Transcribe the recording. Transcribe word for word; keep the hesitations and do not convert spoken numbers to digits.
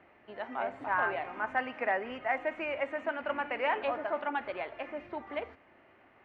más, más, más alicradita. ¿Ese sí, ese son otro material? Ese es otro material. Ese es suplex.